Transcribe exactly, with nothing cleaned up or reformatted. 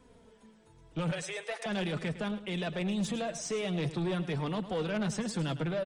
Los residentes canarios que están en la península, sean estudiantes o no, podrán hacerse una prueba